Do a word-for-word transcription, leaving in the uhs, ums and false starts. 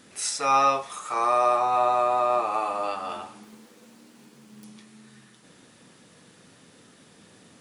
צווחך